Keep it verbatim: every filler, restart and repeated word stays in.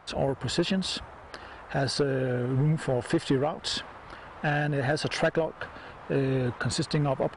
or positions, has uh, room for fifty routes, and it has a track lock uh, consisting of up